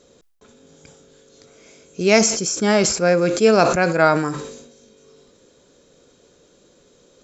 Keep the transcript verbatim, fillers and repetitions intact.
я стесняюсь своего тела программа